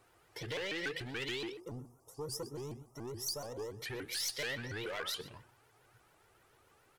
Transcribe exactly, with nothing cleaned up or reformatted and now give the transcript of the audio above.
Today, the committee implicitly decided to extend the arsenal.